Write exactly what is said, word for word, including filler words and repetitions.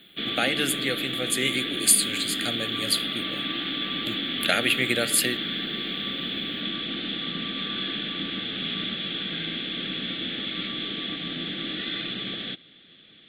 Beide sind die auf jeden Fall sehr egoistisch, das kam bei mir so rüber. Und da habe ich mir gedacht, zählt.